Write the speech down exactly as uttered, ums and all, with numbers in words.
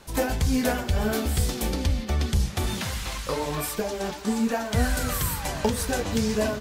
Osterpiraas, Osterpiraas.